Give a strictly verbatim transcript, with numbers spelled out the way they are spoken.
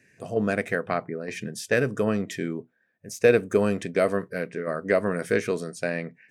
the whole Medicare population, instead of going to instead of going to government uh, to our government officials and saying,